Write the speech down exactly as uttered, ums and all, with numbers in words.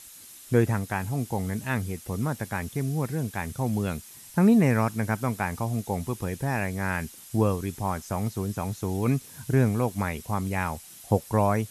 โดยทางการฮ่องกงนั้นอ้างเหตุผลมาตรการเข้มงวดเรื่องการเข้าเมืองทั้งนี้ในรัฐนะครับต้องการเข้าฮ่องกงเพื่อเผยแพร่รายงาน World Report สองพันยี่สิบเรื่องโลกใหม่ความยาวหกร้อย